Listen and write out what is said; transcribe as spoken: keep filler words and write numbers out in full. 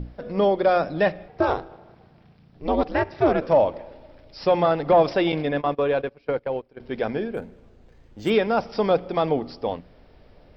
några lätta, något lätt företag som man gav sig in i när man började försöka återuppbygga muren. Genast så mötte man motstånd.